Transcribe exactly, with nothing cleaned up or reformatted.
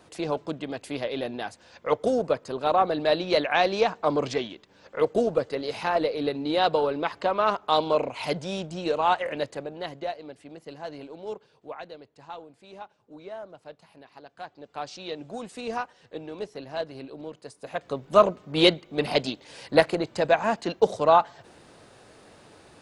فيها وقدمت فيها إلى الناس. عقوبة الغرامة المالية العالية أمر جيد، عقوبة الإحالة إلى النيابة والمحكمة أمر حديدي رائع نتمناه دائما في مثل هذه الأمور وعدم التهاون فيها. وياما فتحنا حلقات نقاشية نقول فيها أنه مثل هذه الأمور تستحق الضرب بيد من حديد، لكن التبعات الأخرى